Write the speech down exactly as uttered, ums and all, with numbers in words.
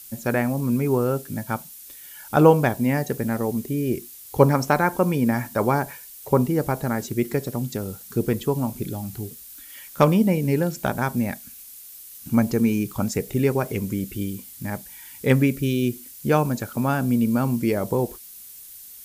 แสดงว่ามันไม่เวิร์กนะครับอารมณ์แบบนี้จะเป็นอารมณ์ที่คนทำสตาร์ทอัพก็มีนะแต่ว่าคนที่จะพัฒนาชีวิตก็จะต้องเจอคือเป็นช่วงลองผิดลองถูกคราวนี้ในในเรื่องสตาร์ทอัพเนี่ยมันจะมีคอนเซ็ปต์ที่เรียกว่า เอ็ม วี พี นะครับ เอ็ม วี พี ย่อมาจากคำว่า minimum viable